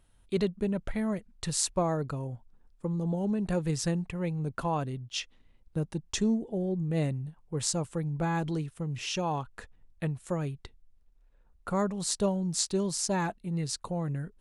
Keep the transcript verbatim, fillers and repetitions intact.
It had been apparent to Spargo, from the moment of his entering the cottage, that the two old men were suffering badly from shock and fright. Cardlestone still sat in his corner,